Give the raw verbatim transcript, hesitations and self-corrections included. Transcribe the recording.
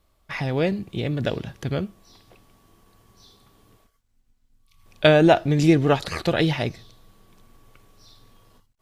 حيوان يا اما دولة. تمام. آه لا، من غير، براحتك اختار اي حاجة.